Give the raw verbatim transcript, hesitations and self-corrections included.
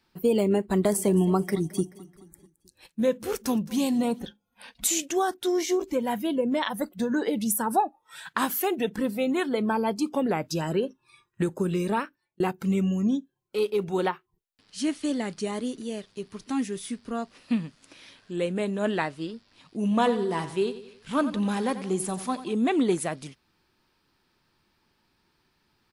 laver les mains pendant ces moments critiques. Mais pour ton bien-être, tu dois toujours te laver les mains avec de l'eau et du savon afin de prévenir les maladies comme la diarrhée, le choléra, la pneumonie et Ebola. J'ai fait la diarrhée hier et pourtant je suis propre. Les mains non lavées ou mal lavées rendent malades les enfants et même les adultes.